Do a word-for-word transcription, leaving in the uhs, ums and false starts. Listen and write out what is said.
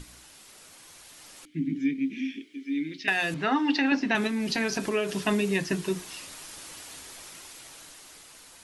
Sí, sí, muchas, no, muchas gracias y también muchas gracias por lo de tu familia, siento.